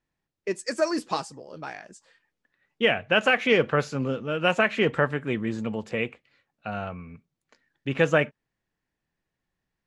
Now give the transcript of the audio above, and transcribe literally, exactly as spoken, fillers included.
it's it's at least possible in my eyes. Yeah, that's actually a person. That's actually a perfectly reasonable take, um, because like